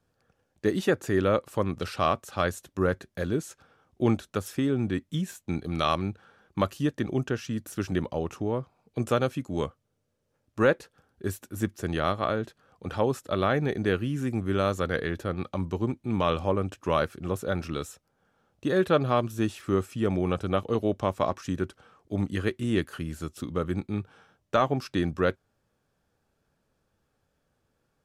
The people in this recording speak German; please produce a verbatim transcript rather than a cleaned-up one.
Der Ich-Erzähler von The Shards heißt Brad Ellis und das fehlende Easton im Namen markiert den Unterschied zwischen dem Autor und seiner Figur. Brad ist siebzehn Jahre alt und haust alleine in der riesigen Villa seiner Eltern am berühmten Mulholland Drive in Los Angeles. Die Eltern haben sich für vier Monate nach Europa verabschiedet, um ihre Ehekrise zu überwinden. Darum stehen Brad